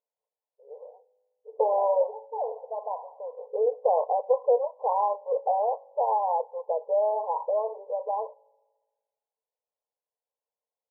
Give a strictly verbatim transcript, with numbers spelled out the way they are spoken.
Então, é porque no caso, essa da guerra é amiga da